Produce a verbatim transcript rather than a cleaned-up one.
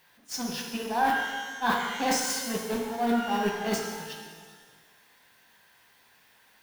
zum Spieler nach Hess mit dem neuen Ball festgestellt.